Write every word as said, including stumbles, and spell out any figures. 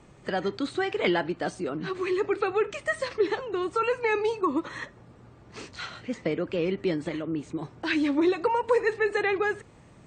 entrado tu suegra en la habitación. Abuela, por favor, ¿qué estás hablando? Solo es mi amigo. Espero que él piense lo mismo. Ay, abuela, ¿cómo puedes pensar algo así?